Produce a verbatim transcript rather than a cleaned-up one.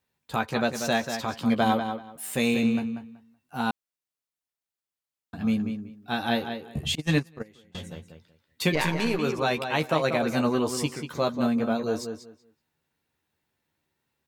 talking about sex, talking about fame. Uh, I mean, I, I, she's an inspiration. I think. To, yeah, to me, it was like I felt like I was in a little secret club knowing about Liz.